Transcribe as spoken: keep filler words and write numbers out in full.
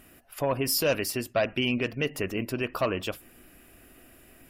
for his services by being admitted into the College of